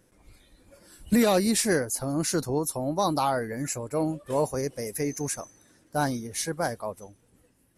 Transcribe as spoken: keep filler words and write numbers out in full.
利奥一世曾试图从旺达尔人手中夺回北非诸省，但以失败告终。